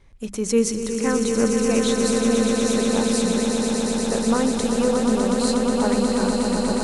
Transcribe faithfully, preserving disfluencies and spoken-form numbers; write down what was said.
It is easy to count your obligations to me, said Watson, but mine to you and yours are incalculable.